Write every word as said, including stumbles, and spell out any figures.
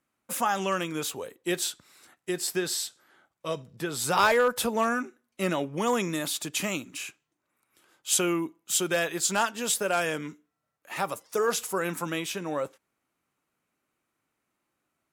define learning this way. It's it's this a desire to learn and a willingness to change. So so that it's not just that I am have a thirst for information or a